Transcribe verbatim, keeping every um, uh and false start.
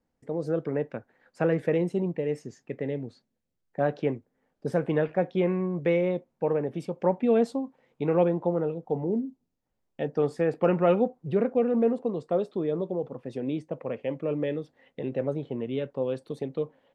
estamos haciendo al planeta. O sea, la diferencia en intereses que tenemos, cada quien. Entonces, al final, cada quien ve por beneficio propio eso y no lo ven como en algo común. Entonces, por ejemplo, algo, yo recuerdo al menos cuando estaba estudiando como profesionista, por ejemplo, al menos en temas de ingeniería, todo esto, siento